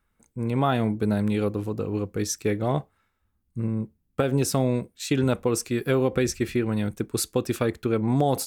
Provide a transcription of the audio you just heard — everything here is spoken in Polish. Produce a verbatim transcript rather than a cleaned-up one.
nie mają bynajmniej rodowodu europejskiego. Pewnie są silne polskie, europejskie firmy, nie wiem, typu Spotify, które mocno